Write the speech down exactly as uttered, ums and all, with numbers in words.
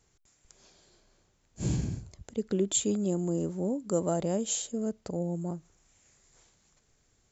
приключения моего говорящего тома